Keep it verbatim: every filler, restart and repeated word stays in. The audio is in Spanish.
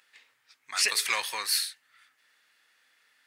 Marcos sí. flojos.